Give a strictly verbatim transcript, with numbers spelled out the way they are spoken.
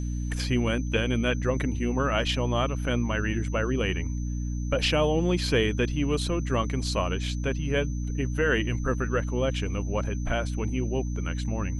He went, then, in that drunken humor I shall not offend my readers by relating, but shall only say that he was so drunk and sottish that he had a very imperfect recollection of what had passed when he awoke the next morning.